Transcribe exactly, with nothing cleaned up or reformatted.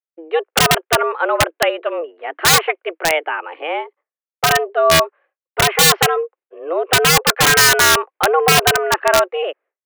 व्युत्प्रवर्तनम् अनुवर्तयितुं यथाशक्ति प्रयतामहे, परन्तु प्रशासनं नूतनोपकरणानाम् अनुमोदनं न करोति।